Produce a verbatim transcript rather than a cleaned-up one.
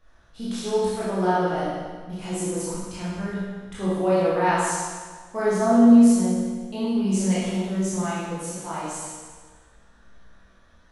He killed for the love of it, because he was quick-tempered, to avoid arrest, or his own amusement. Any reason that came to his mind would suffice.